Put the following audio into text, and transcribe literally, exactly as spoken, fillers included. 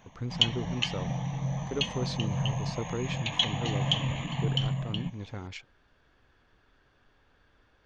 but Prince Andrew himself could have foreseen how the separation from her loved one would act on Natasha.